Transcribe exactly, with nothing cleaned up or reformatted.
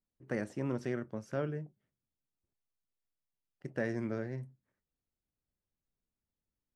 ¿Qué estás haciendo? No soy irresponsable. ¿Qué estás haciendo, eh?